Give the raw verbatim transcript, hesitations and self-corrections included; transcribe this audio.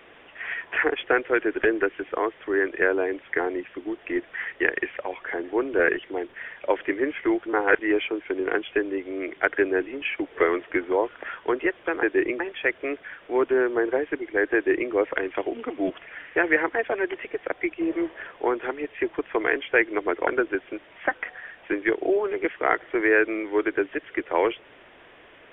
Da stand heute drin, dass es Austrian Airlines gar nicht so gut geht. Ja, ist auch kein Wunder. Ich meine, auf dem Hinflug, na, hat sie ja schon für einen anständigen Adrenalinschub bei uns gesorgt. Und jetzt beim Einchecken wurde mein Reisebegleiter, der Ingolf, einfach umgebucht. Ja, wir haben einfach nur die Tickets abgegeben und haben jetzt hier kurz vorm Einsteigen nochmal dran sitzen. Zack, sind wir ohne gefragt zu werden, wurde der Sitz getauscht.